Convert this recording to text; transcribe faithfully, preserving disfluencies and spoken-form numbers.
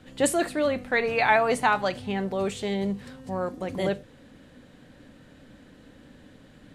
Just looks really pretty. I always have like hand lotion or like the lip